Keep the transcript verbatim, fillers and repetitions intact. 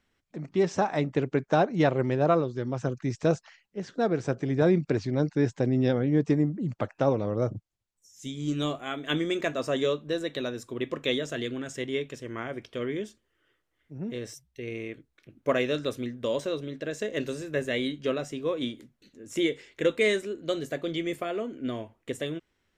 empieza a interpretar y a remedar a los demás artistas. Es una versatilidad impresionante de esta niña. A mí me tiene impactado, la verdad. Sí, no, a, a mí me encanta. O sea, yo desde que la descubrí, porque ella salía en una serie que se llamaba Victorious, uh-huh. este, por ahí del dos mil doce, dos mil trece. Entonces, desde ahí yo la sigo y sí, creo que es donde está con Jimmy Fallon. No, que está en un